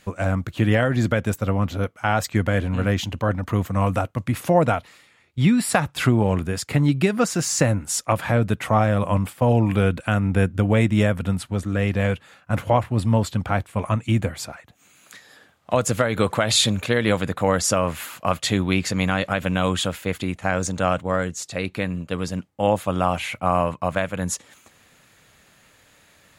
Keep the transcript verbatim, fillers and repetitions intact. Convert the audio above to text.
um, peculiarities about this that I want to ask you about in relation to burden of proof and all that. But before that, you sat through all of this. Can you give us a sense of how the trial unfolded and the, the way the evidence was laid out and what was most impactful on either side? Oh, it's a very good question. Clearly, over the course of, of two weeks, I mean, I, I have a note of fifty thousand odd words taken. There was an awful lot of, of evidence.